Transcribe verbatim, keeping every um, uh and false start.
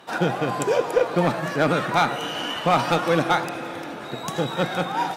Các bạn xem rồi, qua qua quay lại.